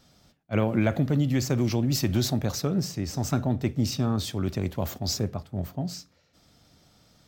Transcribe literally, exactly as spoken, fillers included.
Alors, la compagnie du S A V aujourd'hui, c'est deux cents personnes, c'est cent cinquante techniciens sur le territoire français, partout en France.